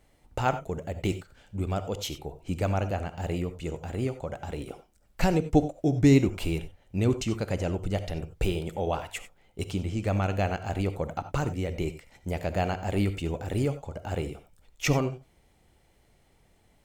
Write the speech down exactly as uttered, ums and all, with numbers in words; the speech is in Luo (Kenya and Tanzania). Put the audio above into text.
apar kod adek dwe mar ochiko higa mar gana ariyo piero ariyo kod ariyo. Kane pok obedo ker, ne otiyo kaka jalup jatend piny owacho e kind higa mar gana ariyo kod apar gi adek nyaka gana ariyo piero ariyo kod ariyo. Chon